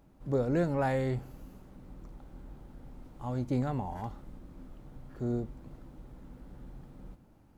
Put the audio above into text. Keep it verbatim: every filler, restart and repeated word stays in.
เบื่อเรื่องอะไรเอาจริงๆก็หมอคือ